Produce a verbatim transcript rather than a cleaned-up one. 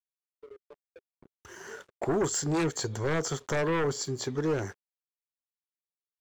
курс нефти двадцать второго сентября